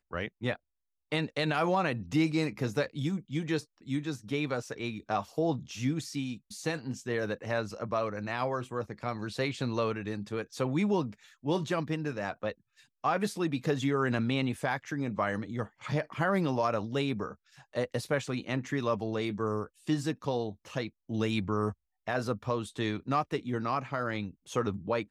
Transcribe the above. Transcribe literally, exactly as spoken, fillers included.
right? Yeah. And and I want to dig in because that you you just you just gave us a, a whole juicy sentence there that has about an hour's worth of conversation loaded into it. So we will we'll jump into that. But obviously, because you're in a manufacturing environment, you're hi- hiring a lot of labor, especially entry level labor, physical type labor, as opposed to, not that you're not hiring sort of white